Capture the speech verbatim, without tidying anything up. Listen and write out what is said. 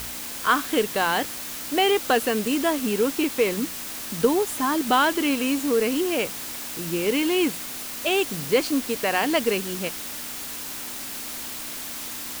आखिरकार मेरे पसंदीदा हीरो की फिल्म दो साल बाद रिलीज हो रही है। ये रिलीज एक जश्न की तरह लग रही है।